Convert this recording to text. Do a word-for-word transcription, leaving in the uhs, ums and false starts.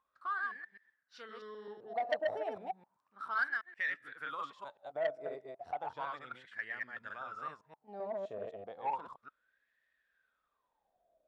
נכון, של עוגת תפוחים. נכון? כן, זה לא... אחד החומרים שקיים מהדבר הזה, נו, שבאוכל...